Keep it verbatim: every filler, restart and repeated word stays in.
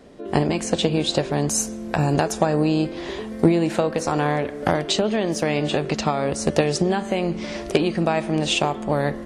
And it makes such a huge difference, and that's why we really focus on our, our children's range of guitars. That there's nothing that you can buy from this shop where